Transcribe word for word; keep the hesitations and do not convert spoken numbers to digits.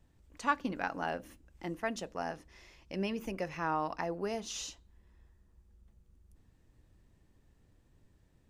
talking about love and friendship love, it made me think of how I wish